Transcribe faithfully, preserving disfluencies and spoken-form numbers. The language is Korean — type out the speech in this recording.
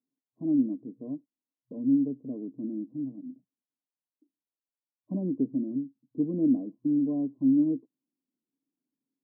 하나님 앞에서 떠는 것이라고 저는 생각합니다. 하나님께서는 그분의 말씀과 성령을